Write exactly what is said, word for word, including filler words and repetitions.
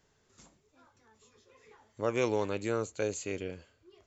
вавилон одиннадцатая серия